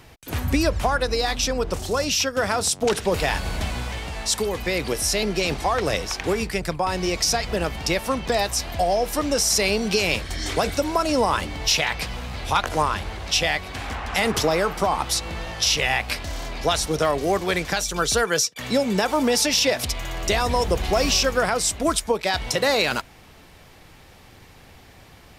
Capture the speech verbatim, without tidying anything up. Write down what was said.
Be a part of the action with the Play Sugar House Sportsbook app. Score big with same-game parlays, where you can combine the excitement of different bets all from the same game. Like the money line, check. Puck line, check. And player props, check. Plus, with our award-winning customer service, you'll never miss a shift. Download the Play Sugar House Sportsbook app today on